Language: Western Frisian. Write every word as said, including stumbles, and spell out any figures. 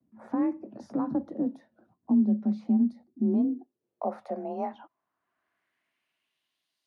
Faak slagget it om de pasjint min ofte mear.